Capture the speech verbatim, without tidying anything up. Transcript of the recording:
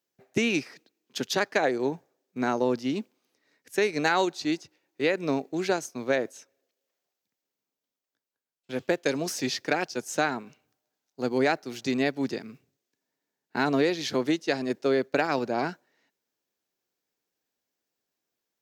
tých, čo čakajú na lodi, chce ich naučiť jednu úžasnú vec. Že Peter, musíš kráčať sám, lebo ja tu vždy nebudem. Áno, Ježiš ho vyťahne, to je pravda,